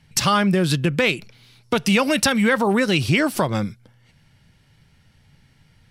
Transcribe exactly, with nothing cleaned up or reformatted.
time there's a debate. But the only time you ever really hear from him